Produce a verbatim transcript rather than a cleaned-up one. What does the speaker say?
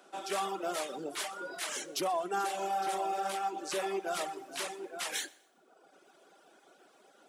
جانم جانم زینب